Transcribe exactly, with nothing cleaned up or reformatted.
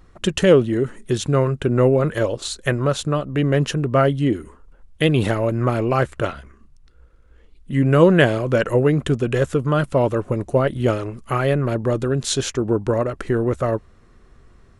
to tell you is known to no one else and must not be mentioned by you, anyhow in my lifetime. You know now that owing to the death of my father when quite young, I and my brother and sister were brought up here with our